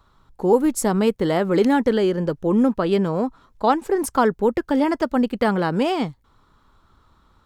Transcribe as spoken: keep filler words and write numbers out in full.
Covid சமயத்துல வெளிநாட்டுல இருந்த பொண்ணும் பையனும் கான்பரன்ஸ் கால் போட்டு கல்யாணத்த பண்ணிக்கிட்டாங்களாமே.